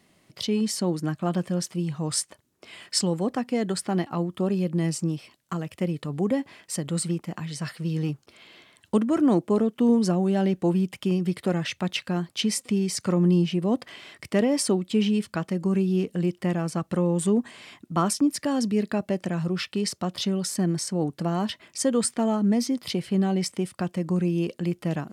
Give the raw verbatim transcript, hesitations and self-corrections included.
Tři jsou z nakladatelství Host. Slovo také dostane autor jedné z nich, ale který to bude, se dozvíte až za chvíli. Odbornou porotu zaujaly povídky Viktora Špačka Čistý, skromný život, které soutěží v kategorii litera za prózu. Básnická sbírka Petra Hrušky Spatřil jsem svou tvář se dostala mezi tři finalisty v kategorii litera